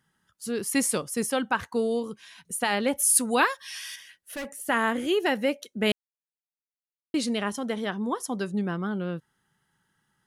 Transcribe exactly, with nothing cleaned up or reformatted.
C'est ça, c'est ça le parcours. Ça allait de soi. Fait que ça arrive avec... ben les générations derrière moi sont devenues mamans, là.